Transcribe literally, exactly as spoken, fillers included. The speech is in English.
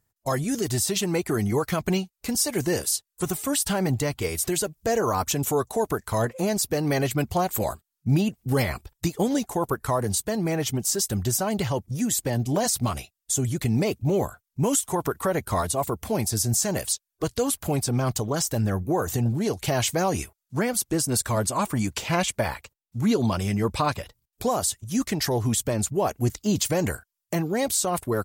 Are you the decision maker in your company? Consider this. For the first time in decades, there's a better option for a corporate card and spend management platform. Meet Ramp, the only corporate card and spend management system designed to help you spend less money so you can make more. Most corporate credit cards offer points as incentives, but those points amount to less than their worth in real cash value. Ramp's business cards offer you cash back, real money in your pocket. Plus, you control who spends what with each vendor. And Ramp's software